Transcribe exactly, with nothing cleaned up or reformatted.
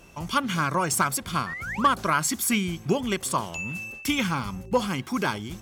สองพันห้าร้อยสามสิบห้ามาตราสิบสี่วงเล็บสองที่ห้ามบ่ให้ผู้ใด